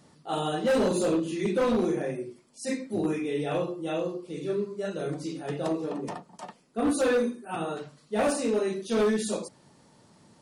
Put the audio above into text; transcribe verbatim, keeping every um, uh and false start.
啊、呃、一路上主都會係識背嘅，有有其中一兩節喺當中嘅。咁所以啊、呃，有時我哋最熟